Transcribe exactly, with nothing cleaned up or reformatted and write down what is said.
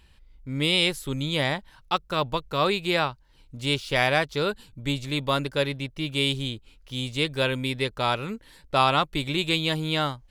में एह् सुनियै हक्का-बक्का होई गेआ जे शैह्‌रै च बिजली बंद करी दित्ती गेई ही की जे गर्मी दे कारण तारां पिघली गेइयां हियां।